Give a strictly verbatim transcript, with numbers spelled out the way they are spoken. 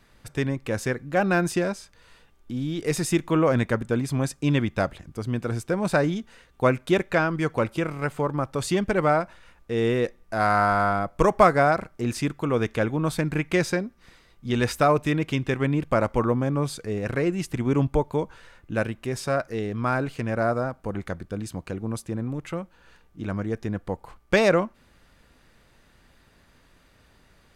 tienen que hacer ganancias y ese círculo en el capitalismo es inevitable. Entonces, mientras estemos ahí, cualquier cambio, cualquier reforma, todo siempre va eh, a propagar el círculo de que algunos se enriquecen y el Estado tiene que intervenir para por lo menos eh, redistribuir un poco la riqueza eh, mal generada por el capitalismo, que algunos tienen mucho y la mayoría tiene poco. Pero